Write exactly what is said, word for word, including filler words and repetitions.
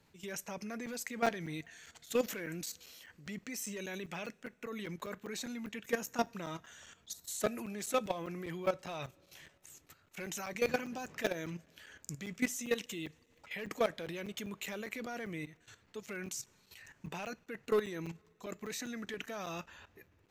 या स्थापना दिवस के बारे में। सो फ्रेंड्स, बीपीसीएल यानी भारत पेट्रोलियम कॉरपोरेशन लिमिटेड की स्थापना सन उन्नीस सौ बावन में हुआ था। फ्रेंड्स, आगे अगर हम बात करें बीपीसीएल के हेडक्वार्टर यानी कि मुख्यालय के बारे में, तो friends Bharat petroleum corporation limited का